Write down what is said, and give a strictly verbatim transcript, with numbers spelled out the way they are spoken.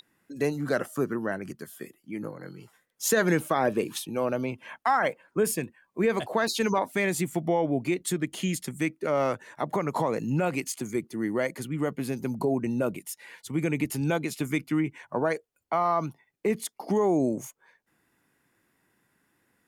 then you got to flip it around and get the fifty. You know what I mean? Seven and five eighths. You know what I mean? All right. Listen, we have a question about fantasy football. We'll get to the keys to victory. Uh, I'm going to call it nuggets to victory, right? Because we represent them golden nuggets. So we're going to get to nuggets to victory. All right. Um, it's Grove.